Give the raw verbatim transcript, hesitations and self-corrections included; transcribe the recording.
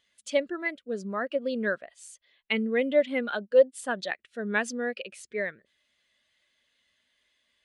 temperament was markedly nervous, and rendered him a good subject for mesmeric experiment.